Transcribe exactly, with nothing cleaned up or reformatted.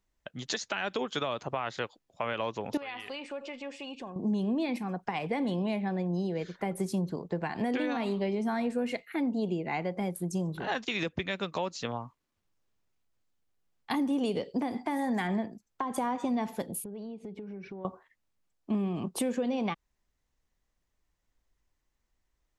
你这是大家都知道他爸是华为老总，所以对啊，所以说这就是一种明面上的摆在明面上的，你以为的带资进组，对吧？那另外一个就相当于说是暗地里来的带资进组。暗地里的不应该更高级吗？暗地里的，但但那男的，大家现在粉丝的意思就是说，嗯，就是说那个男。